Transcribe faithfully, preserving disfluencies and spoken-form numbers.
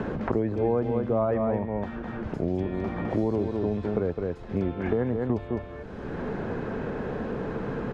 proizvodnji gajimo u kukuruz, suncokret i pšenicu.